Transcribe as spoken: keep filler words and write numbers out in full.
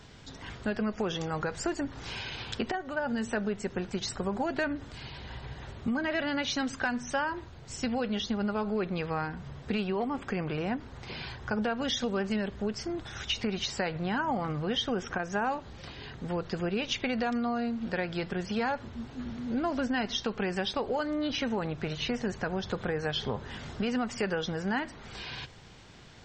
Но это мы позже немного обсудим. Итак, главное событие политического года. Мы, наверное, начнем с конца сегодняшнего новогоднего приема в Кремле, когда вышел Владимир Путин в четыре часа дня, он вышел и сказал, вот его речь передо мной, дорогие друзья, ну, вы знаете, что произошло, он ничего не перечислил из того, что произошло. Видимо, все должны знать.